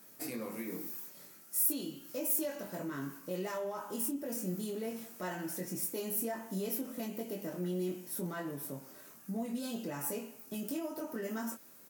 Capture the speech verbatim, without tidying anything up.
en los ríos. Sí, es cierto, Germán. El agua es imprescindible para nuestra existencia y es urgente que termine su mal uso. Muy bien, clase. ¿En qué otros problemas